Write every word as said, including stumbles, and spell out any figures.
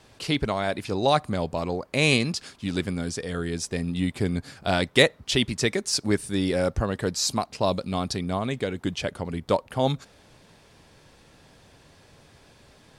keep an eye out if you like Mel Buttle and you live in those areas. Then you can uh, get cheapy tickets with the uh, promo code Smut Club nineteen ninety. Go to good chat comedy dot com.